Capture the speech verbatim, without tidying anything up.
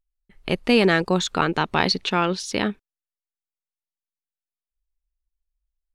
ettei enää koskaan tapaisi Charlesia.